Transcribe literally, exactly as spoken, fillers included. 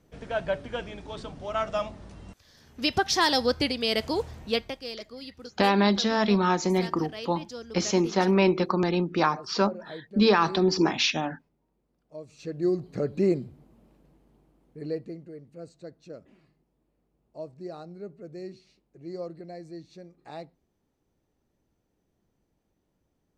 గట్టిగా దీనికోసం పోరాడదాం. విపక్షాల ఒత్తిడి మేరకు ఎట్టకేలకు ఇప్పుడు Damage rimase nel gruppo, essenzialmente come rimpiazzo di Atom Smasher. Of Schedule thirteen relating to infrastructure of the Andhra Pradesh Reorganization Act